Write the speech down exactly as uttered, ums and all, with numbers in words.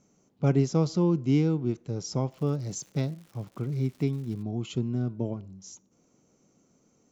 but it also deal with the softer aspect of creating emotional bonds